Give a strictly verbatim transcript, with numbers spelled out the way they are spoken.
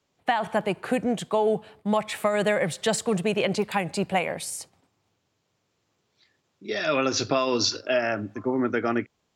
felt that they couldn't go much further? It was just going to be the inter-county players. Yeah, well, I suppose um, the government are going to